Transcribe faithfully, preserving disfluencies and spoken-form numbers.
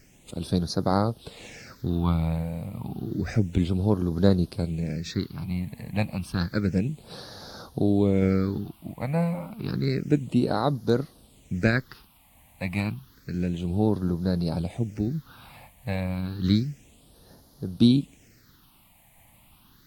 في ألفين وسبعة، وحب الجمهور اللبناني كان شيء يعني لن أنساه أبدا. وأنا يعني بدي أعبر باك أجان للجمهور اللبناني على حبه لي